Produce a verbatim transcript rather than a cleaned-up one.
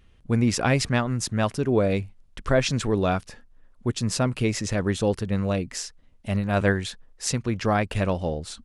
When these ice mountains melted away, depressions were left, which in some cases have resulted in lakes, and in others, simply dry kettle holes.